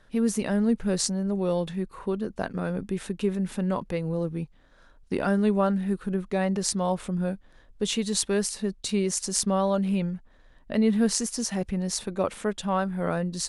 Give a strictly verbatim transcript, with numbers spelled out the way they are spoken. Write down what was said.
He was the only person in the world who could at that moment be forgiven for not being Willoughby, the only one who could have gained a smile from her, but she dispersed her tears to smile on him, and in her sister's happiness forgot for a time her own